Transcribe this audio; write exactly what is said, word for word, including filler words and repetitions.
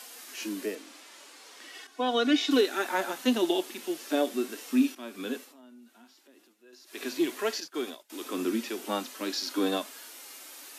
shouldn't bin? Well, initially, I, I think a lot of people felt that the free five-minute plan aspect of this, because, you know, price is going up. Look, on the retail plans, price is going up.